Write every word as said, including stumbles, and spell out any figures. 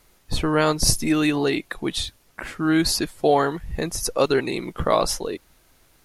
Surrounds Steely Lake, which cruciform, hence its other name Cross Lake.